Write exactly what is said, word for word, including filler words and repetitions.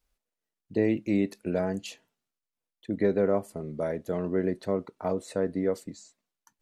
They eat lunch together often but don't really talk outside the office.